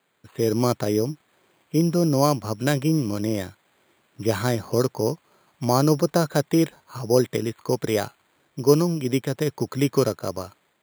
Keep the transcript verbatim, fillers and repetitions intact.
ᱥᱮᱨᱢᱟ ᱛᱟᱭᱚᱢ ᱤᱧ ᱫᱚ ᱱᱚᱣᱟ ᱵᱷᱟᱵᱽᱱᱟ ᱜᱤᱧ ᱢᱚᱱᱮᱭᱟ ᱡᱟᱦᱟᱸᱭ ᱦᱚᱲ ᱠᱚ ᱢᱟᱱᱚᱵᱚᱛᱟ ᱠᱷᱟᱹᱛᱤᱨ ᱦᱟᱵᱚᱞ ᱴᱮᱞᱤᱥᱠᱳᱯ ᱨᱮᱭᱟᱜ ᱜᱚᱱᱚᱝ ᱤᱫᱤ ᱠᱟᱛᱮ ᱠᱩᱠᱞᱤ ᱠᱚ ᱨᱟᱠᱟᱵᱟ